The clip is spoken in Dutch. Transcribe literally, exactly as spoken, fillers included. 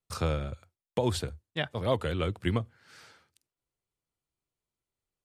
geposten. Ja. Oké, okay, leuk, prima.